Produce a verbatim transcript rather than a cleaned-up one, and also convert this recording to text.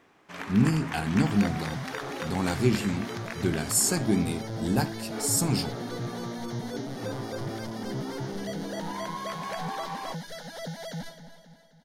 Né à Normandin, dans la région de la Saguenay-Lac-Saint-Jean.